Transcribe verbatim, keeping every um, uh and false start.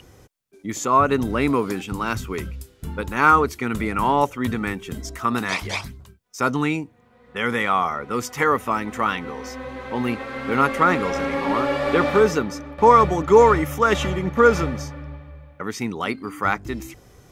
You saw it in Lamo-Vision last week, but now it's going to be in all three dimensions, coming at you. Suddenly, there they are, those terrifying triangles. Only, they're not triangles anymore. They're prisms. Horrible, gory, flesh-eating prisms. Ever seen light refracted through